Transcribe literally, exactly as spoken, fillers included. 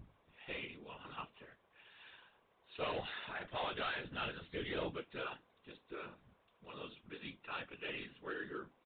hay while I'm out there. So I apologize, not in the studio, but uh, just uh, one of those busy type of days where you're